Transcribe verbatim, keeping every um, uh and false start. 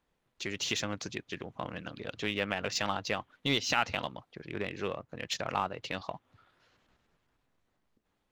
就是提升了自己的这种方面能力了，就也买了香辣酱，因为夏天了嘛，就是有点热，感觉吃点辣的也挺好。